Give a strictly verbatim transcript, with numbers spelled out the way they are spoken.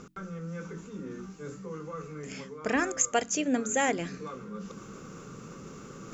пранк в спортивном зале.